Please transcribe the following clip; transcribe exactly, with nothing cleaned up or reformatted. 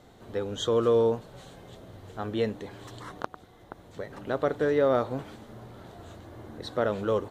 de un solo ambiente. Bueno, la parte de abajo es para un loro.